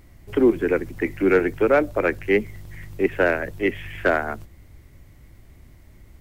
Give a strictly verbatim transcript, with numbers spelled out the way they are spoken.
de la arquitectura electoral para que esa esa